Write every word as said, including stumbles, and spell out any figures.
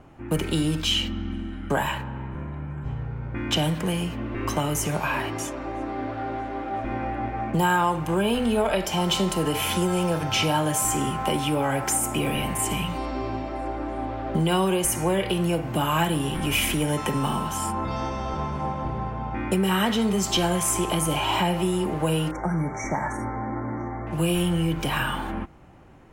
With each breath, gently close your eyes. Now bring your attention to the feeling of jealousy that you are experiencing. Notice where in your body you feel it the most. Imagine this jealousy as a heavy weight on your chest, weighing you down.